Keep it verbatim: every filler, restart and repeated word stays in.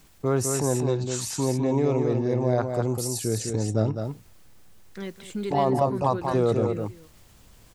Böyle sinirlen sinirleniyorum. Ellerim ayaklarım titriyor sinirden. Evet, O düşüncelerinizi anda kontrolden patlıyorum. çıkarıyor.